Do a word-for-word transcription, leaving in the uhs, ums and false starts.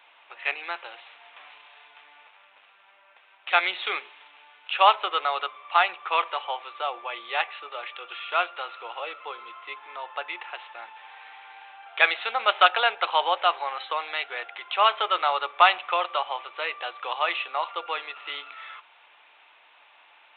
غنیمت است. کمیسیون چهارصد و نود و پنج کارت حافظه و صد و هشتاد و شش دستگاه های بایومتریک ناپدید هستند. کمیسیون مستقل انتخابات افغانستان میگوید که چهارصد و نود و پنج کارت حافظه دستگاه های شناخت بایومتریک